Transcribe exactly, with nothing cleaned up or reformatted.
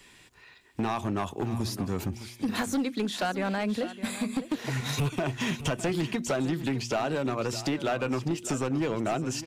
nach und nach umrüsten dürfen. Hast du ein Lieblingsstadion eigentlich? Tatsächlich gibt es ein Lieblingsstadion, aber das steht leider noch nicht zur Sanierung an. Das